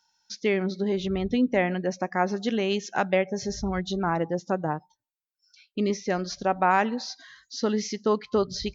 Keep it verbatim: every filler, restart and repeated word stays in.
os termos do regimento interno desta Casa de Leis, aberta a sessão ordinária desta data. Iniciando os trabalhos, solicitou que todos ficassem